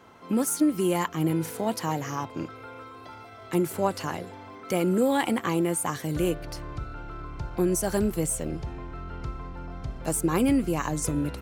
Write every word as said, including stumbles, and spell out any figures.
müssen wir einen Vorteil haben. Ein Vorteil, der nur in einer Sache liegt: unserem Wissen. Was meinen wir also mit